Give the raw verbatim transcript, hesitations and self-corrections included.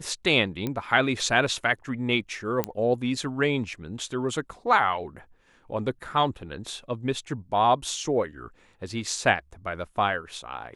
Notwithstanding the highly satisfactory nature of all these arrangements, there was a cloud on the countenance of Mister Bob Sawyer as he sat by the fireside.